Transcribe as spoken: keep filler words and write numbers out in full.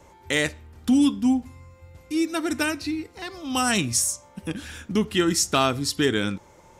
é tudo e, na verdade, é mais do que eu estava esperando.